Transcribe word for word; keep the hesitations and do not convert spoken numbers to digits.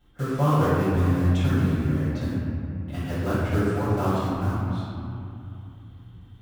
Her father had been an attorney here at Tin and had left her four thousand pounds.